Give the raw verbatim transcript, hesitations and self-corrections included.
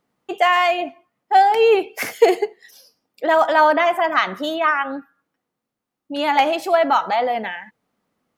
ดีใจเฮ้ย เราเราได้สถานที่ยัง มีอะไรให้ช่วยบอกได้เลยนะ